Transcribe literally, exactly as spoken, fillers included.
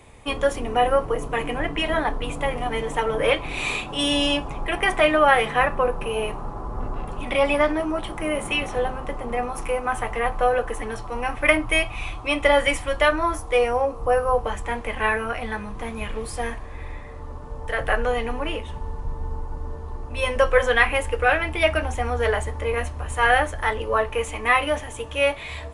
Sin embargo, pues para que no le pierdan la pista, de una vez les hablo de él. Y creo que hasta ahí lo voy a dejar porque en realidad no hay mucho que decir. Solamente tendremos que masacrar todo lo que se nos ponga enfrente mientras disfrutamos de un juego bastante raro en la montaña rusa, tratando de no morir, viendo personajes que probablemente ya conocemos de las entregas pasadas, al igual que escenarios. Así que